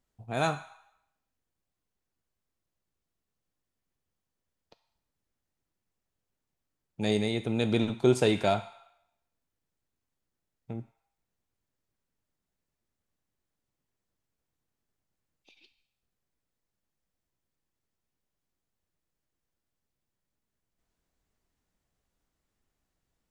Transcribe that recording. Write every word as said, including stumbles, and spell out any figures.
है ना। नहीं नहीं, ये तुमने बिल्कुल सही कहा। हम्म,